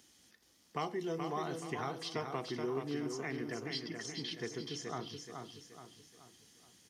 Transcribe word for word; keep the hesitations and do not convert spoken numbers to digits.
Babylon war als die Hauptstadt Babyloniens eine der wichtigsten Städte des Adels.